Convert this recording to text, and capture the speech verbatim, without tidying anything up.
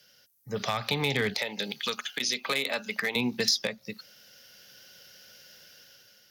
The parking meter attendant looked quizzically at the grinning bespectacled